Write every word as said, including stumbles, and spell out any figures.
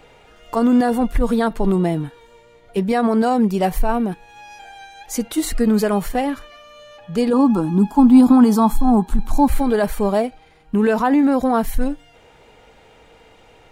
quand nous n'avons plus rien pour nous-mêmes. Eh bien, mon homme, dit la femme, sais-tu ce que nous allons faire ? Dès l'aube, nous conduirons les enfants au plus profond de la forêt, nous leur allumerons un feu,